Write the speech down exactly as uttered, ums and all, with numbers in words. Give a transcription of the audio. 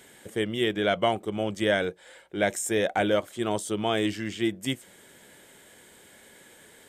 F M I et de la Banque mondiale. L'accès à leur financement est jugé difficile.